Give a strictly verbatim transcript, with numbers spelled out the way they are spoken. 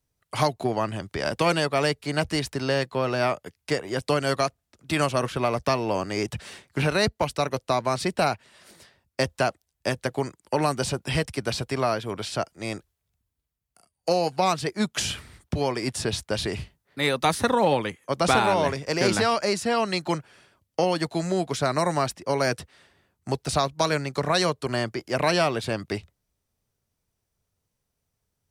haukkuu vanhempia. Ja toinen, joka leikkii nätisti leikoille ja, ja toinen, joka dinosauruksilla lailla talloo niitä. Kyllä se reippaus tarkoittaa vaan sitä, että, että kun ollaan tässä hetki tässä tilaisuudessa, niin oo vaan se yksi puoli itsestäsi. Niin, ota se rooli Ota päälle. se rooli. Eli ei se, ole, ei se ole niin kuin oo joku muu kuin sä normaalisti olet, mutta sä oot paljon niin kuin rajoittuneempi ja rajallisempi